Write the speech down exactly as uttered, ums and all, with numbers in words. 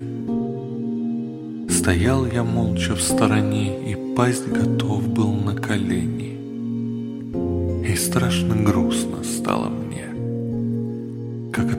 Стоял я молча в стороне, и пасть готов был на колени. И страшно грустно стало мне, как